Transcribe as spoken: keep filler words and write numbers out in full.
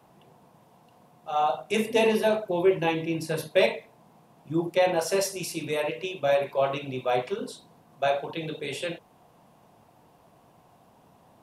Uh, if there is a COVID nineteen suspect, you can assess the severity by recording the vitals, by putting the patient